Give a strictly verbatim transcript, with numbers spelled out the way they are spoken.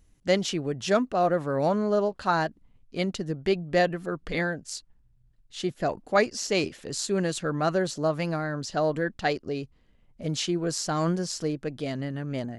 Then she would jump out of her own little cot into the big bed of her parents. She felt quite safe as soon as her mother's loving arms held her tightly, and she was sound asleep again in a minute.